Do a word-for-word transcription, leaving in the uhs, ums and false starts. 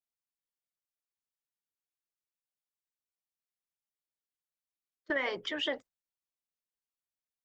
对，就是